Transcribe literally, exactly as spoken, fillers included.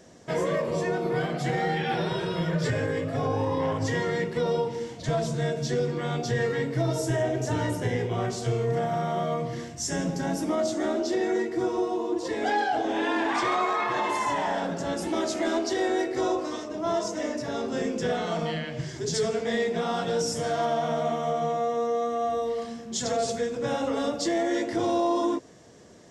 Jericho, Jericho, Jericho, just let the children around Jericho. Seven times they marched around. Seven times they marched around Jericho, Jericho, Jericho. Seven times they marched around Jericho. The walls they tumbling down. The children made not a sound. Just in the battle of Jericho.